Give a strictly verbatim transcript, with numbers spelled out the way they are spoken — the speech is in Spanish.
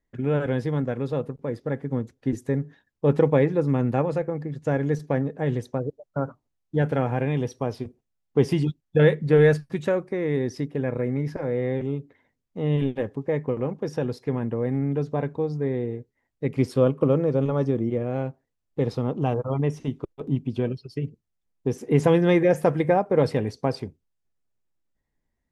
los ladrones y mandarlos a otro país para que conquisten otro país, los mandamos a conquistar el, España, el espacio a- y a trabajar en el espacio. Pues sí, yo, yo, he- yo había escuchado que sí, que la reina Isabel en la época de Colón, pues a los que mandó en los barcos de, de Cristóbal Colón eran la mayoría personas, ladrones y, co- y pilluelos así. Pues esa misma idea está aplicada, pero hacia el espacio.